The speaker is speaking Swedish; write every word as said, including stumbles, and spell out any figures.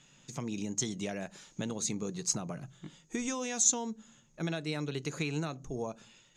familjen tidigare men nå sin budget snabbare. Hur gör jag som, jag menar det är ändå lite skillnad på